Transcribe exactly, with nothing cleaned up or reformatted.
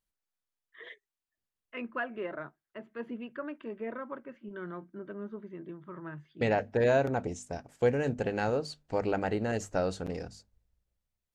¿En cuál guerra? Específicame qué guerra porque si no, no, no tengo suficiente información. Mira, te voy a dar una pista. Fueron entrenados por la Marina de Estados Unidos.